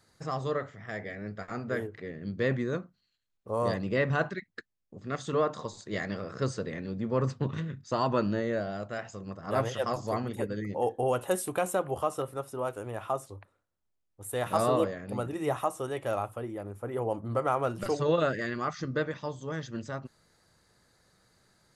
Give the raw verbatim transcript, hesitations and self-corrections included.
بس اعذرك في حاجه، يعني انت ايه. عندك امبابي ده، اه. يعني جايب هاتريك وفي نفس الوقت خص يعني خسر يعني، ودي برضه صعبه ان هي تحصل، ما يعني تعرفش هي ب... حظه عامل كده بت... ليه. هو هو تحسه كسب وخسر في نفس الوقت، يعني هي حسرة. بس هي حسرة اه ليه يعني، كمدريد، هي حسرة ليه كان على الفريق، يعني الفريق هو مبابي عمل بس شغل. هو يعني ما اعرفش امبابي حظه وحش من ساعه